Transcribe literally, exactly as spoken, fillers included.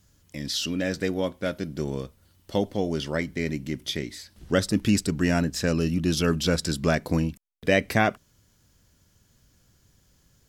And soon as they walked out the door, Popo was right there to give chase. Rest in peace to Breonna Taylor. You deserve justice, Black Queen. That cop